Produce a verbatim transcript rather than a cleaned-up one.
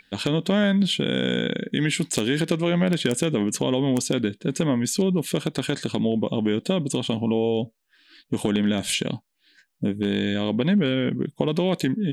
לכן הוא טוען שאם מישהו צריך את הדברים האלה, שיעשה את זה בצורה לא ממוסדת. עצם המיסוד הופך את החטא לחמור הרבה יותר, בצורה שאנחנו לא יכולים לאפשר. והרבנים בכל הדורות